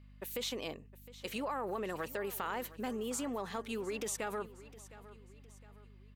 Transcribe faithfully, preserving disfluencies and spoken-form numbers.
Deficient in. If you are a woman over thirty-five, magnesium will help you rediscover